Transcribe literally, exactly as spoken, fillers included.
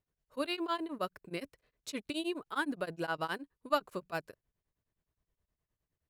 ہُریمانہِ وقت نِتھ چھِ ٹیم اَنٛد بدلاوان وقفہٕ پتہٕ۔